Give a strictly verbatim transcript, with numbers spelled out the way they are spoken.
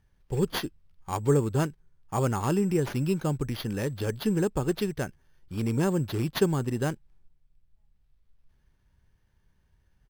போச்சு, அவ்வளவுதான். அவன் ஆல் இண்டியா சிங்கிங் காம்பெடிஷன்ல ஜட்ஜுங்கள பகச்சுக்கிட்டான். இனிமே அவன் ஜெயிச்ச மாதிரி தான்.